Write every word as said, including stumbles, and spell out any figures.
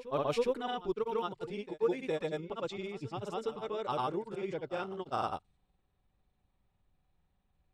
અશોકના પુત્રોમાંથી કોઈ તેમના પછી સિંહાસન પર આરૂઢ થઈ શક્યા નહોતા.